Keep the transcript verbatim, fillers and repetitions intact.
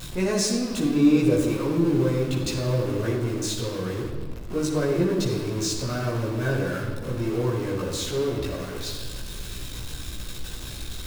It has seemed to me that the only way to tell an Arabian story was by imitating the style and manner of the Oriental storytellers.